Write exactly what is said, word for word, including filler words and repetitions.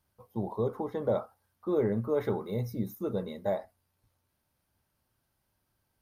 组合出身的个人歌手连续四个年代。